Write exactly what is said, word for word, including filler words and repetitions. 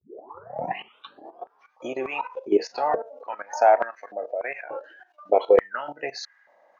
Irving y Stark comenzaron a formar pareja bajo el nombre Sue.